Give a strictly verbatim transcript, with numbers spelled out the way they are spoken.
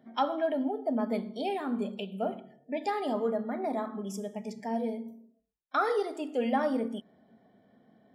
அவங்களோட மூத்த மகன் ஏழாவது எட்வர்ட் பிரிட்டானியாவோட மன்னரா முடிசூடப்பட்டிருக்காரு. ஆயிரத்தி தொள்ளாயிரத்தி